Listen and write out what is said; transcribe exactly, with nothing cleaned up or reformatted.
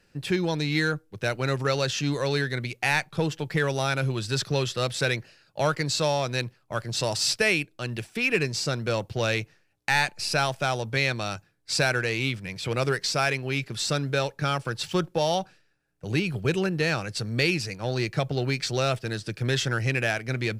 and two on the year with that win over L S U earlier. Going to be at Coastal Carolina, who was this close to upsetting Arkansas, and then Arkansas State, undefeated in Sun Belt play, at South Alabama Saturday evening. So another exciting week of Sun Belt Conference football. The league whittling down. It's amazing. Only a couple of weeks left, and as the commissioner hinted at, it's going to be a